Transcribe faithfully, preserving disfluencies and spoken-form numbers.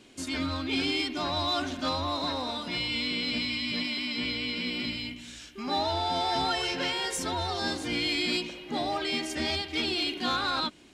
Silni doždovi, moj